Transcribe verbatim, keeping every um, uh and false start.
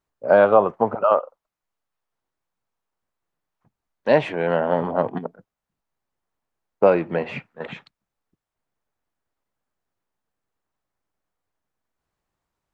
آه غلط، ممكن اه. ماشي ما- ما- ما- طيب ماشي ماشي.